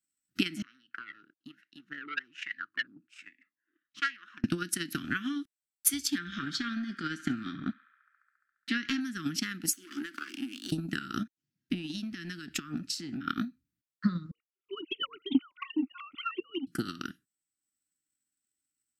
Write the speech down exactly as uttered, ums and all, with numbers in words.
变成一个 evaluation 的工具，像有很多这种。然后之前好像那个什么，就是 Amazon 现在不是有那个语音的语音的那个装置吗？嗯，一个